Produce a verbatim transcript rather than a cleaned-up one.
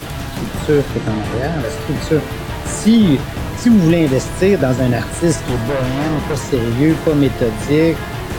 Sûr qui est en arrière, la structure. Si, si vous voulez investir dans un artiste qui est bohème, pas sérieux, pas méthodique,